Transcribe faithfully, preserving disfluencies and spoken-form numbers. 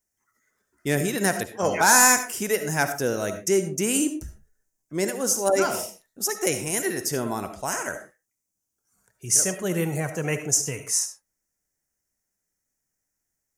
You know, he didn't have to go back. He didn't have to like dig deep. I mean, it was like no. it was like they handed it to him on a platter. He yep. simply didn't have to make mistakes.